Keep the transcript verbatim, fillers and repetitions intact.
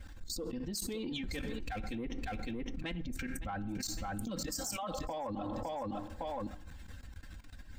So in this way, you can calculate calculate many different values. Values. No, this is not all. All. All.